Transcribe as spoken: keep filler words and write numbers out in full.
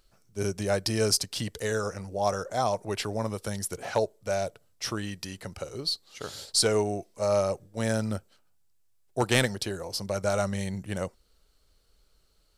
The, the idea is to keep air and water out, which are one of the things that help that tree decompose. Sure. So uh, when organic materials, and by that I mean, you know,